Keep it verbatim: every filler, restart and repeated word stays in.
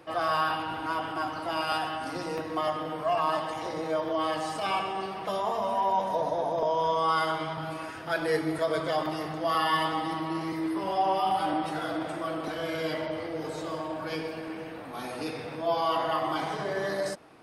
กานามกาเยมันราเทวสันโตอันหนึ่งข้าพเจ้ามีความยินดีขออัญเชิญชวนเทพผู้ทรงฤทธิ์มหิทธวรมเห